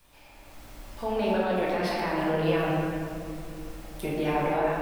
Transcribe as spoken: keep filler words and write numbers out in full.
พรุ่งนี้เป็นวันหยุดราชการแล้วหรือยังหยุดยาวด้วย